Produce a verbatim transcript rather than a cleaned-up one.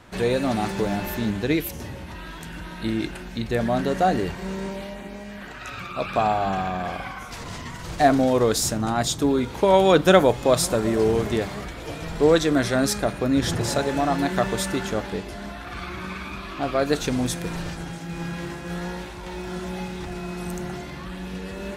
Krenu onako jedan fin drift i idemo onda dalje. Opa. E, morao se naći tu i ko ovo drvo postavi ovdje. Dođe me ženska ako ništa, sad je moram nekako stići opet. A valjda ćemo uspjeti.